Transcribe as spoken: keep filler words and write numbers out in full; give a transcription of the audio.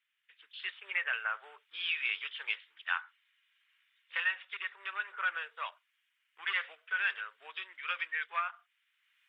즉시 승인해달라고 이이유에 요청했습니다. 젤렌스키 대통령은 그러면서 우리의 목표는 모든 유럽인들과